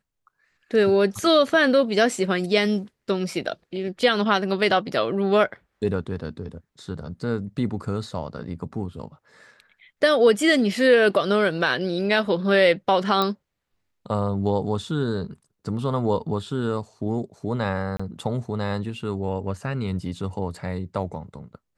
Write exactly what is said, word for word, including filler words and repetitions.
对，我做饭都比较喜欢腌东西的，因为这样的话那个味道比较入味儿。对的，对的，对的，是的，这必不可少的一个步骤吧。但我记得你是广东人吧？你应该很会煲汤。呃，我我是怎么说呢？我我是湖湖南，从湖南就是我我三年级之后才到广东的。